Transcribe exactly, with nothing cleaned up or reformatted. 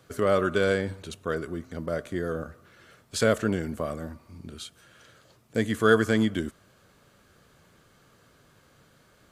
Throughout our day, just pray that we can come back here this afternoon, Father. Just thank you for everything you do.